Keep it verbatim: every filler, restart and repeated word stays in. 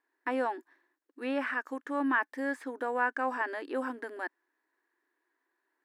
आयं, वे हाखौथ' माथो सौदावआ गावहानो एवहांदोंमोन।